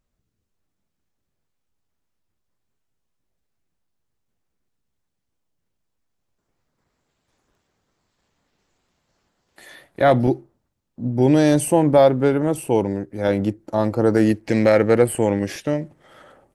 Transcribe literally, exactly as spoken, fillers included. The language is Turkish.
Ya bu bunu en son berberime sormuş. Yani git Ankara'da gittim berbere sormuştum.